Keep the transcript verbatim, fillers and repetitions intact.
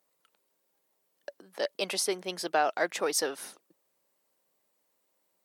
the interesting things about our choice of